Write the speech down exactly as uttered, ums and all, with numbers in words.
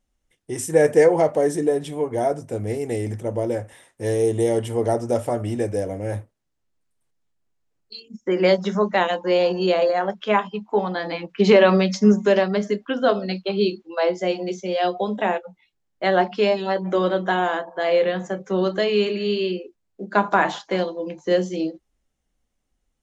Esse, né, até o rapaz, ele é advogado também, né? Ele trabalha, é, ele é o advogado da família dela, não é? Isso, ele é advogado, é, e aí ela que é a ricona, né? Que geralmente nos doramas é sempre os homens, né, que é rico, mas aí nesse aí é o contrário. Ela que é a dona da, da herança toda e ele o capacho dela, vamos dizer assim.